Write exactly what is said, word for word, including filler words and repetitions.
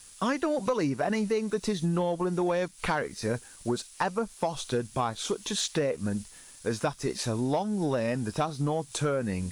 I don't believe anything that is noble in the way of character was ever fostered by such a statement as that it's a long lane that has no turning,